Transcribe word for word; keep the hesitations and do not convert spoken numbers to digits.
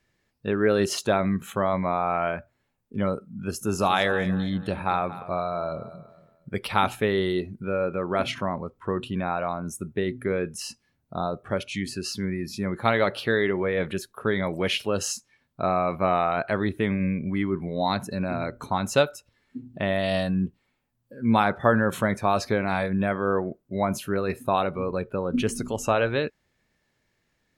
It really stemmed from, uh, you know, this desire and need to have uh, the cafe, the the restaurant with protein add-ons, the baked goods, uh, pressed juices, smoothies. You know, we kind of got carried away of just creating a wish list of uh, everything we would want in a concept. And my partner, Frank Tosca, and I have never once really thought about like the logistical side of it.